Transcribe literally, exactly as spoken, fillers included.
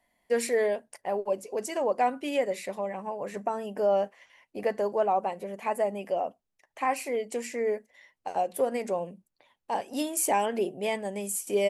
就是，哎，我记我记得我刚毕业的时候，然后我是帮一个一个德国老板，就是他在那个他是就是呃做那种呃音响里面的那些